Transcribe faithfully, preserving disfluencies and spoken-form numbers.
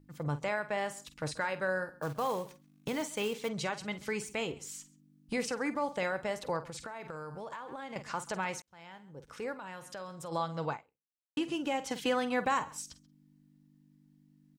from a therapist, prescriber, or both in a safe and judgment-free space. Your Cerebral therapist or prescriber will outline a customized plan with clear milestones along the way. You can get to feeling your best.